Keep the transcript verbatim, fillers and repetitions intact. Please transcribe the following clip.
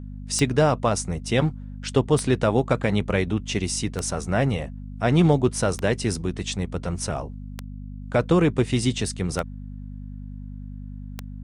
всегда опасны тем, что после того, как они пройдут через сито сознания, они могут создать избыточный потенциал, который по физическим законам